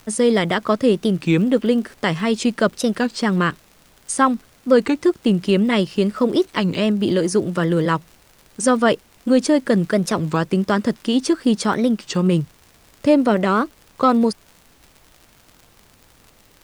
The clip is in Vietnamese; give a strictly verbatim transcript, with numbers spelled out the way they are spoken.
giây là đã có thể tìm kiếm được link tải hay truy cập trên các trang mạng. Song, với cách thức tìm kiếm này khiến không ít anh em bị lợi dụng và lừa lọc. Do vậy, người chơi cần cẩn trọng và tính toán thật kỹ trước khi chọn link cho mình. Thêm vào đó, còn một